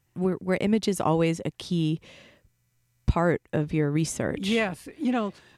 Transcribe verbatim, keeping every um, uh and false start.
were, were images always a key part of your research? Yes. You know,